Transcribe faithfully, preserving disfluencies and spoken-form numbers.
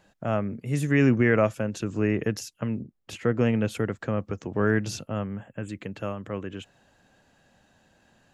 Um, he's really weird offensively. It's I'm struggling to sort of come up with the words. Um, as you can tell, I'm probably just